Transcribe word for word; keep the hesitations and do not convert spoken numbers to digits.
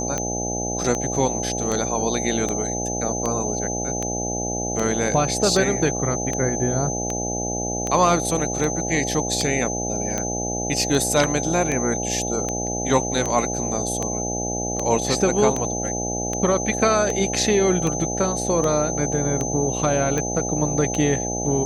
Kurapika olmuştu. Böyle havalı geliyordu. Böyle intikam falan alacaktı. Böyle Başta şey... benim de Kurapika'ydı ya. Ama abi sonra Kurapika'yı çok şey yaptılar ya. Hiç göstermediler ya, böyle düştü. Yorknev arkından sonra. Ortada işte kalmadı pek. Kurapika ilk şeyi öldürdükten sonra ne denir, bu hayalet takımındaki bu